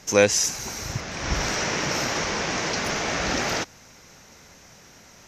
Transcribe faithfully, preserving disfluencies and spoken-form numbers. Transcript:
list.